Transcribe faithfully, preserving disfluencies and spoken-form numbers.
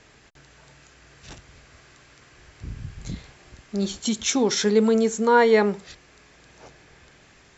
нести чушь или мы не знаем